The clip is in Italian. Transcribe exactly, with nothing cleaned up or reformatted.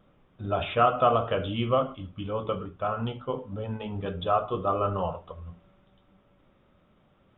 Lasciata la Cagiva, il pilota britannico venne ingaggiato dalla Norton.